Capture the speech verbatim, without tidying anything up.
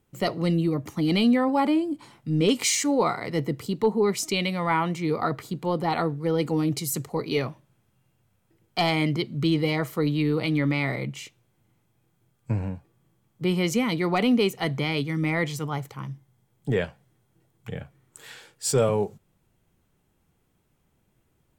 that when you are planning your wedding, make sure that the people who are standing around you are people that are really going to support you and be there for you and your marriage. Mm-hmm. Because, yeah, your wedding day's a day. Your marriage is a lifetime. Yeah. Yeah. So